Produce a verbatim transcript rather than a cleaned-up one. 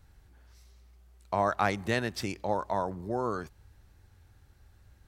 our identity or our worth